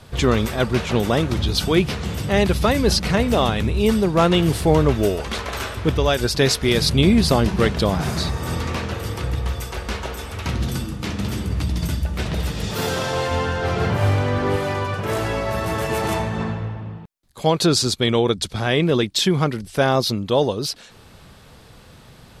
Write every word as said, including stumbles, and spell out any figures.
during Aboriginal Languages Week, and a famous canine in the running for an award. With the latest S B S News, I'm Greg Dyett. Qantas has been ordered to pay nearly two hundred thousand dollars